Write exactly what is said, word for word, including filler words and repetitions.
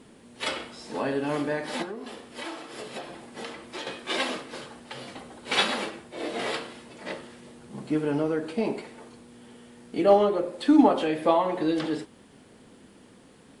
Slide it on back through. We'll give it another kink. You don't want to go too much, I found, because it's just